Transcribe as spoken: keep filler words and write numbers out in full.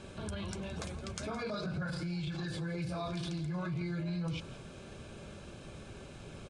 Tell me about the prestige of this race. Obviously, you're here, Nino.